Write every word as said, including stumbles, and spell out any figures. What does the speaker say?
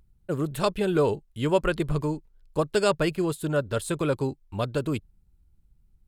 వృద్ధాప్యంలో యువ ప్రతిభకు, కొత్తగా పైకి వస్తున్న దర్శకులకు మద్దతు